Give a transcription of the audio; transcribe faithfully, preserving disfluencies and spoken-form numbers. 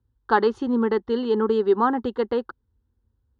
கடைசி நிமிடத்தில் என்னுடைய விமான டிக்கெட்டை